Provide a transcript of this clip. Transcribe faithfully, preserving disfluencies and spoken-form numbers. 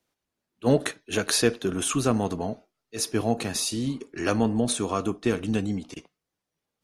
Donc, j'accepte le sous-amendement, espérant qu'ainsi l'amendement sera adopté à l'unanimité.